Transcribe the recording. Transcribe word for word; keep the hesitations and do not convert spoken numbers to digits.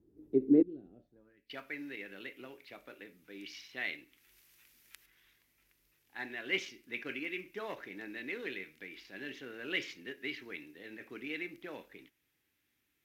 It may last. There was a chap in there, a little old chap that lived by his son. And they, listened, they could hear him talking, and they knew he lived by his son, and so they listened at this window, and they could hear him talking.